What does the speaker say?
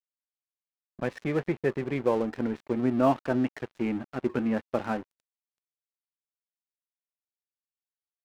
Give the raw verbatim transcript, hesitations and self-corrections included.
Mae sgil-effeithiau difrifol yn cynnwys gwenwyno gan nicotin a dibyniaeth barhaus.